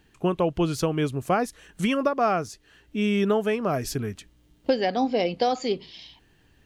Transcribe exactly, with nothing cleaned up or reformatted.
quanto a oposição mesmo faz, vinham da base. E não vem mais, Cileide. Pois é, não vem. Então, assim,